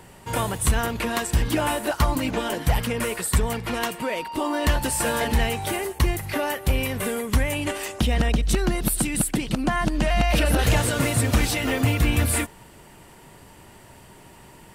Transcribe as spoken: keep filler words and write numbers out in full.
All my time, cause you're the only one that can make a storm cloud break, pulling out the sun. And I can't get caught in the rain. Can I get your lips to speak my name? Cause I got some intuition, or maybe I'm super